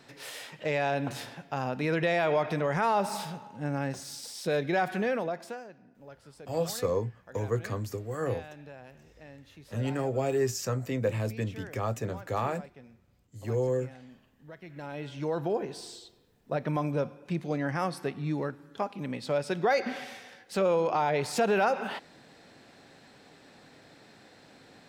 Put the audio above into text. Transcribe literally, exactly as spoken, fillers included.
And uh, the other day I walked into her house and I said, "Good afternoon, Alexa." Alexa said, "Good also morning, overcomes the world. And, uh, and, she said, and you know what is something that has been begotten of God? Your recognize your voice, like among the people in your house that you are talking to me." So I said, "Great." So I set it up.